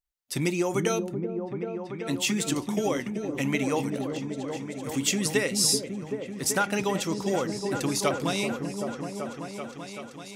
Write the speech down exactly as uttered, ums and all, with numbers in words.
to MIDI overdub and choose to record in MIDI overdub. If we choose this, it's not going to go into record until we start playing.